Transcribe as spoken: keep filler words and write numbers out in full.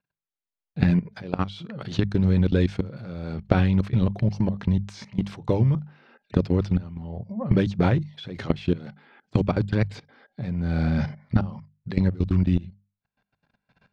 En helaas, weet je, kunnen we in het leven uh, pijn of innerlijk ongemak niet, niet voorkomen. Dat hoort er namelijk een beetje bij. Zeker als je erop uittrekt en uh, nou, dingen wil doen die